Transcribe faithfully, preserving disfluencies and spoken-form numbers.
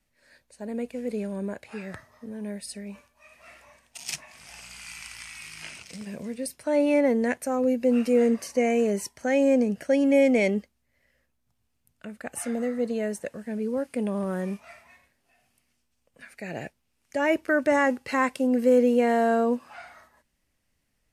Decided to make a video. I'm up here in the nursery. But we're just playing, and that's all we've been doing today is playing and cleaning, and I've got some other videos that we're going to be working on. I've got a diaper bag packing video.